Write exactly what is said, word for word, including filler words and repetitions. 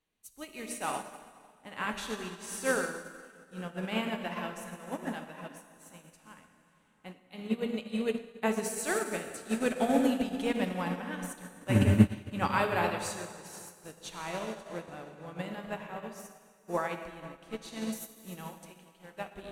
split yourself and actually serve, you know, the man of the house and the woman of the house at the same time. And and you would you would as a servant, you would only be given one master. Like if, you know, I would either serve the, the child or the woman of the house, or I'd be in the kitchen, you know, taking care of that. But